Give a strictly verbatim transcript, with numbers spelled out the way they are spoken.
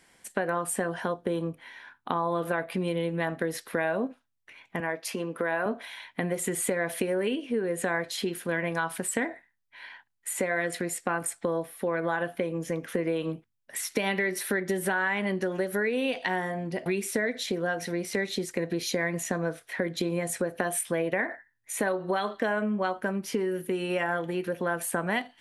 but also helping all of our community members grow and our team grow. And this is Sarah Feely, who is our Chief Learning Officer. Sarah is responsible for a lot of things, including standards for design and delivery and research. She loves research. She's going to be sharing some of her genius with us later. So welcome, welcome to the uh, Lead with Love Summit.